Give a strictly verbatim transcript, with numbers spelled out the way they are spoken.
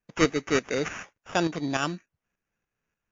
Dyfed Dyfys, Llandynam.